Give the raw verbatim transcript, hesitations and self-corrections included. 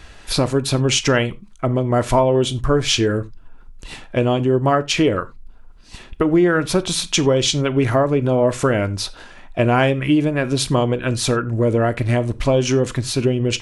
suffered some restraint among my followers in Perthshire and on your march here. But we are in such a situation that we hardly know our friends, and I am even at this moment uncertain whether I can have the pleasure of considering Mister